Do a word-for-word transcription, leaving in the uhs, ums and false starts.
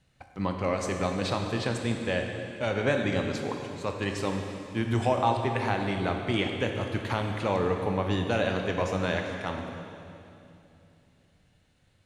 man klarar sig ibland, men samtidigt känns det inte överväldigande svårt. Så att det liksom, du, du har alltid det här lilla betet att du kan klara att komma vidare, än att det är bara så, nej, jag kan